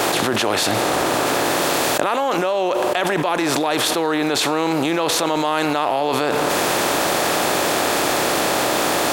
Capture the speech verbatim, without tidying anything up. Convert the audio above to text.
It's rejoicing. And I don't know everybody's life story in this room. You know some of mine, not all of it.